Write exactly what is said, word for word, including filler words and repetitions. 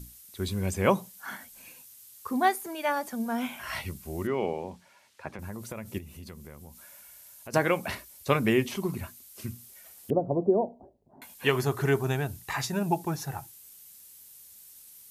조심히 가세요. 고맙습니다, 정말. 아이, 뭐려. 같은 한국 사람끼리 이 정도야 뭐. 아, 자, 그럼 저는 내일 출국이라 이만 가볼게요. 여기서 그를 보내면 다시는 못 볼 사람.